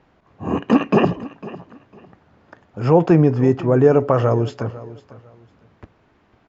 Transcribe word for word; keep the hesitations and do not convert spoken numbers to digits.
желейный медведь валера пожалуйста